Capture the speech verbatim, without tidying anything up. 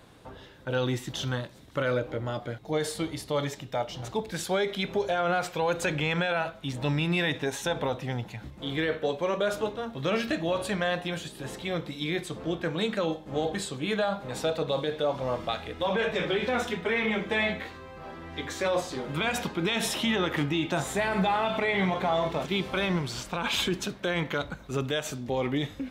realistične, prelepe mape koje su istorijski tačne. Skupite svoju ekipu, evo nas trojica gamera, izdominirajte sve protivnike. Igra je potpuno besplatna. Podržite Gocu i mene tim što ćete skinuti igricu putem linka u opisu videa, jer sve to dobijete ogroman paket. Dobijate britanski premium tank Excelsior, dvesta pedeset hiljada kredita, sedam dana premium akaunta, tri premium zastrašujuća tenka za deset borbi.